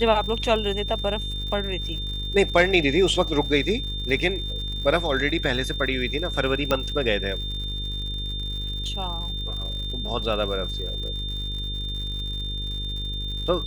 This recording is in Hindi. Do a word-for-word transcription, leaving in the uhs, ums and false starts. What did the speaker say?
जब आप लोग चल रहे थे तब बर्फ पड़ रही थी? नहीं, पड़ नहीं रही थी उस वक्त, रुक गई थी, लेकिन बर्फ ऑलरेडी पहले से पड़ी हुई थी ना। फरवरी मंथ में गए थे हम। अच्छा। हाँ, तो बहुत ज्यादा बर्फ थी हमें। तो